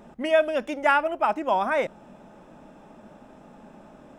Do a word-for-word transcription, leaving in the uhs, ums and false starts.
เมียมึงกินยาบ้างหรือเปล่าที่หมอให้